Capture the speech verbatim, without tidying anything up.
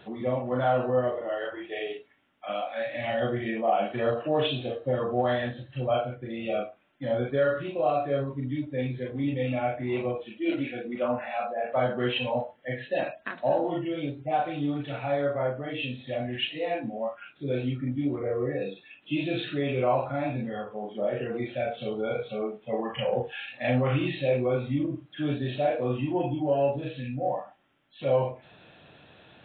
We don't, we're not aware of in our everyday, uh, in our everyday lives. There are forces of clairvoyance, of telepathy, of, you know, that there are people out there who can do things that we may not be able to do because we don't have that vibrational extent. Absolutely. All we're doing is tapping you into higher vibrations to understand more so that you can do whatever it is. Jesus created all kinds of miracles, right? Or at least that's so, the, so, so we're told. And what he said was, you, to his disciples, you will do all this and more. So